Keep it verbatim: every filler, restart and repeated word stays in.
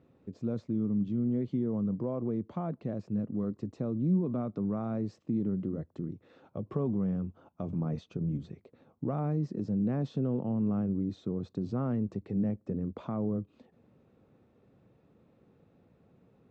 It's Leslie Odom Junior here on the Broadway Podcast Network to tell you about the Rise Theater Directory, a program of Maestra Music. Rise is a national online resource designed to connect and empower